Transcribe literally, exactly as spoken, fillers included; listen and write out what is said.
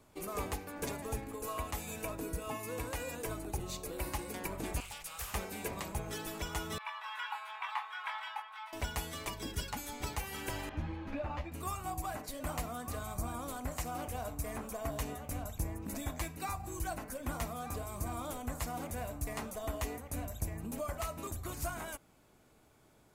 रखना जहान सारा कहंदा है बड़ा दुख सा